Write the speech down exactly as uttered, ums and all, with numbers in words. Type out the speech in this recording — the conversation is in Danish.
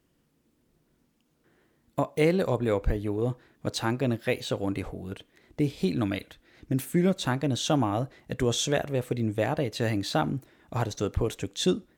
Og alle oplever perioder, hvor tankerne ræser rundt i hovedet. Det er helt normalt, men fylder tankerne så meget, at du har svært ved at få din hverdag til at hænge sammen, og har det stået på et stykke tid,